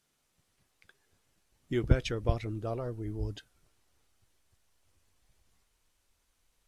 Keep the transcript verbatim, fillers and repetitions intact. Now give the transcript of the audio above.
You bet your bottom dollar we would.